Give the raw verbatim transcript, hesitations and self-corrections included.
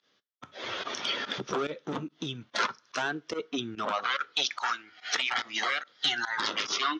Fue un importante innovador y contribuidor en la definición